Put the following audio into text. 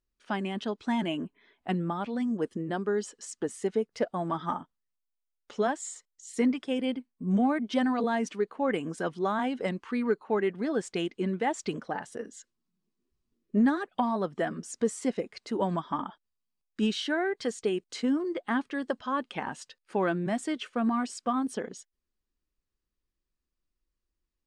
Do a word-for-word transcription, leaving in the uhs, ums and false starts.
financial planning, and modeling with numbers specific to Omaha. Plus, syndicated, more generalized recordings of live and pre-recorded real estate investing classes. Not all of them specific to Omaha. Be sure to stay tuned after the podcast for a message from our sponsors.